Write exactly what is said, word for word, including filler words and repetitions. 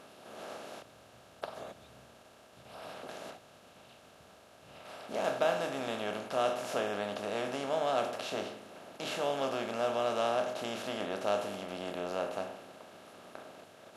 Ya ben de dinleniyorum. Tatil sayılır benimki de. Evdeyim ama artık şey, iş olmadığı günler bana daha keyifli geliyor. Tatil gibi geliyor zaten.